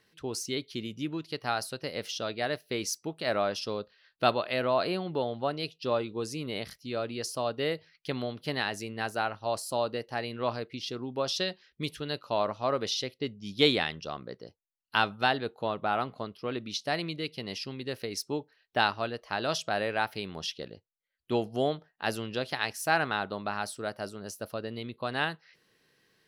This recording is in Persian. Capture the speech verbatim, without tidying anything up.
توصیه کلیدی بود که توسط افشاگر فیسبوک ارائه شد و با ارائه اون به عنوان یک جایگزین اختیاری ساده که ممکنه از این نظرها ساده ترین راه پیش رو باشه، میتونه کارها رو به شکل دیگه ای انجام بده. اول به کاربران کنترل بیشتری میده که نشون میده فیسبوک در حال تلاش برای رفع این مشکله. دوم، از اونجا که اکثر مردم به هر صورت از اون استفاده نمیکنن،